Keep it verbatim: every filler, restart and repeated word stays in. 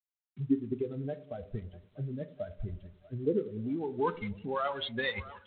He did it again on the next five pages, and the next five pages. And literally, we were working four hours a day